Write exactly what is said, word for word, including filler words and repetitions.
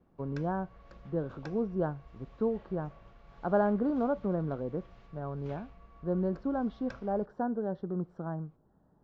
אונייה דרך גרוזיה וטורקיה, אבל האנגלים לא נתנו להם לרדת מהאונייה, והם נאלצו להמשיך לאלכסנדריה שבמצרים.